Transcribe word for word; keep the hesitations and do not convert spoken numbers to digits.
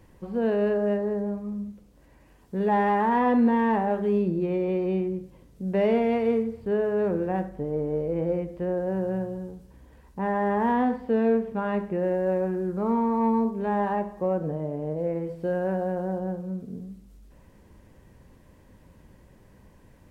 La mariée baisse la tête, un seul fin que le monde la connaisse.